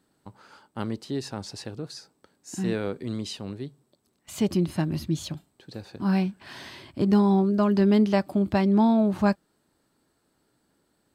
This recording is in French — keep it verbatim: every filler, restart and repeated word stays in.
Un métier, c'est un sacerdoce. C'est ouais. euh, une mission de vie. C'est une fameuse mission. Tout à fait. Ouais. Et dans, dans le domaine de l'accompagnement, on voit